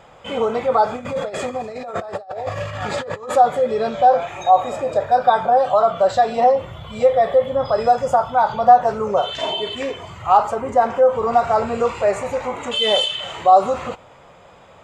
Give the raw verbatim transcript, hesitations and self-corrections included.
होने के बाद भी उनके पैसे में नहीं लौटाए जा रहे। पिछले दो साल से निरंतर ऑफिस के चक्कर काट रहे हैं और अब दशा ये है कि ये कहते हैं कि मैं परिवार के साथ में आत्मदाह कर लूँगा, क्योंकि आप सभी जानते हो कोरोना काल में लोग पैसे से टूट चुके हैं। बावजूद